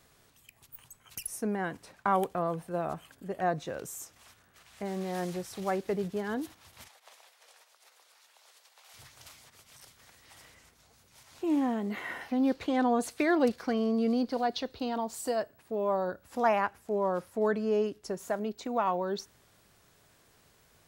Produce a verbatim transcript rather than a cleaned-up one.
cement out of the, the edges. And then just wipe it again. And then your panel is fairly clean. You need to let your panel sit for flat for forty-eight to seventy-two hours.